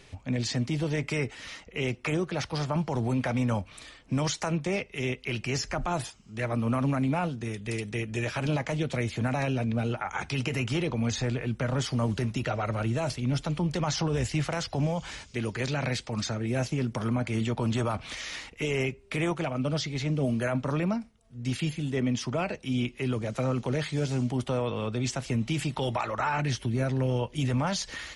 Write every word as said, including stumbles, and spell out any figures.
en el sentido de que eh, creo que las cosas van por buen camino. No obstante, eh, el que es capaz de abandonar un animal, de, de, de, de dejar en la calle o traicionar al animal, a aquel que te quiere, como es el, el perro, es una auténtica barbaridad. Y no es tanto un tema solo de cifras como de lo que es la responsabilidad y el problema que ello conlleva. Eh, creo que el abandono sigue siendo un gran problema, difícil de mensurar, y eh, lo que ha tratado el colegio es desde un punto de vista científico, valorar, estudiarlo y demás.